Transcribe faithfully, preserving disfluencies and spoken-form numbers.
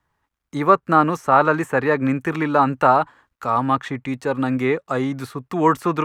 ಇವತ್ ನಾನು ಸಾಲಲ್ಲಿ ಸರ್ಯಾಗ್ ನಿಂತಿರ್ಲಿಲ್ಲ ಅಂತ ಕಾಮಾಕ್ಷಿ ಟೀಚರ್ ನಂಗೆ ಐದ್ ಸುತ್ತ್ ಓಡ್ಸುದ್ರು.